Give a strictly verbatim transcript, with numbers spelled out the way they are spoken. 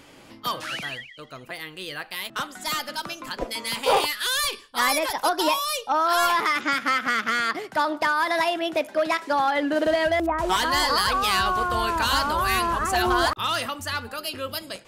Ồ, từ từ, tôi cần phải ăn cái gì đó cái. Không sao, tôi có miếng thịt này nè. Ơi, ơi, ơi ô cái gì? Ô, ha ha ha ha ha. Con chó nó lấy miếng thịt cô dắt rồi. Thôi nó là ở nhà của tôi có đồ ăn, không sao hết. Ôi, không sao, mình có cái gương bánh mì.